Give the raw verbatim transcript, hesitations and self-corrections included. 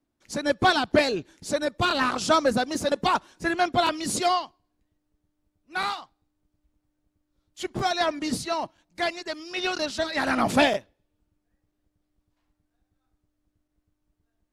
Ce n'est pas l'appel, ce n'est pas l'argent, mes amis, ce n'est pas, ce n'est même pas la mission. Non. Tu peux aller en mission, gagner des millions de gens et aller en enfer.